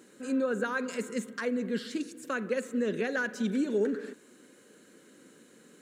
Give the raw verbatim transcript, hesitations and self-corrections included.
Ich kann Ihnen nur sagen, es ist eine geschichtsvergessene Relativierung.